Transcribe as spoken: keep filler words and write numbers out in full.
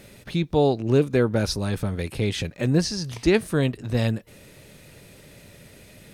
people live their best life on vacation. And this is different than